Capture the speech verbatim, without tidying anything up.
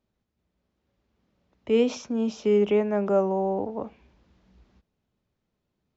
песни сиреноголового